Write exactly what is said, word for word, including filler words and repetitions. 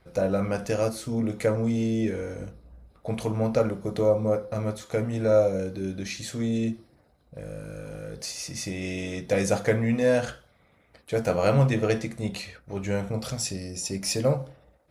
T'as l'Amaterasu, le Kamui, euh, contrôle mental, le Koto Ama- Amatsukami là, euh, de, de Shisui. Euh, c'est, c'est- t'as les arcanes lunaires. Tu vois, t'as vraiment des vraies techniques. Pour du un contre un, c'est c'est excellent.